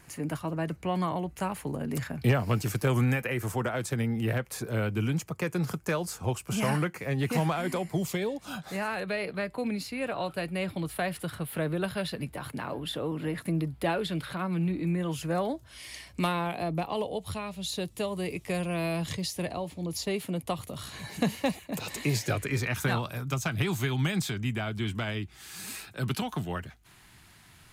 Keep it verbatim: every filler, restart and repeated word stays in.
twintig hadden wij de plannen al op tafel uh, liggen. Ja, want je vertelde net even voor de uitzending... je hebt uh, de lunchpakketten geteld, hoogstpersoonlijk. Ja. En je kwam ja. uit op hoeveel? Ja, wij, wij communiceren altijd negenhonderdvijftig vrijwilligers. En ik dacht, nou, zo richting de duizend gaan we nu inmiddels wel. Maar uh, bij alle opgaves uh, telde ik er uh, gisteren elfhonderdzevenentachtig. Dat, is, dat, is echt heel, ja. dat zijn heel veel mensen die daar dus bij uh, betrokken worden.